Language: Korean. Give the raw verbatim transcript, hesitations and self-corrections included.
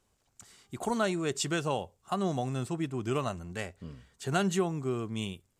이 코로나 이후에 집에서 한우 먹는 소비도 늘어났는데 음. 재난지원금이